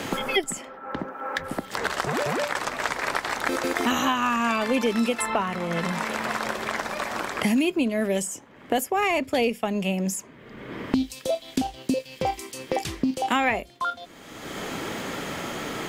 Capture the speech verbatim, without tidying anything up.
Ah, we didn't get spotted. That made me nervous. That's why I play fun games. All right.